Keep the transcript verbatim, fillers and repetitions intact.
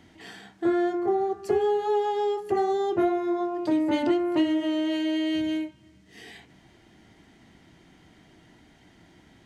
Un conte flambant qui fait l'effet.